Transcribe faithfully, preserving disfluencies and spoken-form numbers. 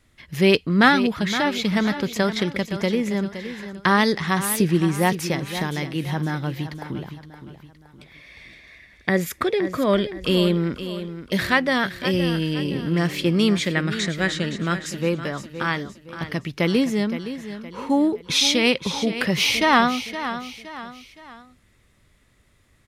ומה הוא חשב שהם התוצאות של קפיטליזם על הסיביליזציה, אפשר להגיד, המערבית כולה. אז קודם כל, אחד המאפיינים של המחשבה של מקס ובר על הקפיטליזם הוא שהוא קשר